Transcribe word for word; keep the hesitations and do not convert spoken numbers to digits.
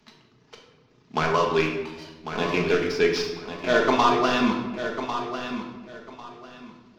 My Lovely, nineteen thirty-six, Erykah Badu Lamb, Erykah Badu Lamb.